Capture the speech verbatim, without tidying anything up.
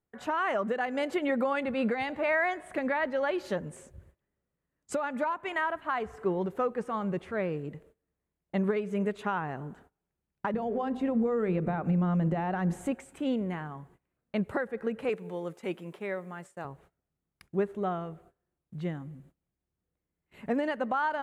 child. Did I mention you're going to be grandparents? Congratulations. So I'm dropping out of high school to focus on the trade and raising the child. I don't want you to worry about me, Mom and Dad. I'm sixteen now and perfectly capable of taking care of myself. With love, Jim. And then at the bottom